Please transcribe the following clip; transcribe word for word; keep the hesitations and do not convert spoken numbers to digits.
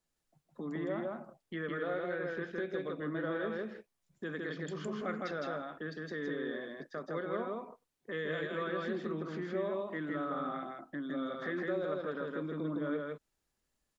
Fulvia, y de verdad agradecerte que por primera vez, desde que se puso en marcha este, este acuerdo, eh, lo hayas introducido en la, en la agenda de la Federación de Comunidades